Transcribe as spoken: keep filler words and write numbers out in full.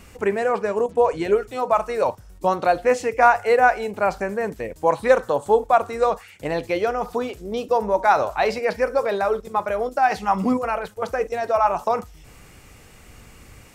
primeros de grupo y el último partido contra el C S K era intrascendente. Por cierto, fue un partido en el que yo no fui ni convocado. Ahí sí que es cierto que en la última pregunta es una muy buena respuesta y tiene toda la razón.